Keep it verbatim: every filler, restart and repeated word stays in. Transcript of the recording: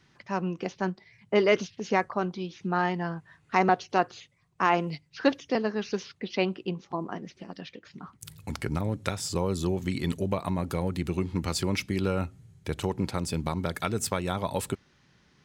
haben gestern äh, letztes Jahr konnte ich meiner Heimatstadt ein schriftstellerisches Geschenk in Form eines Theaterstücks machen. Und genau das soll, so wie in Oberammergau die berühmten Passionsspiele, der Totentanz in Bamberg, alle zwei Jahre aufgeführt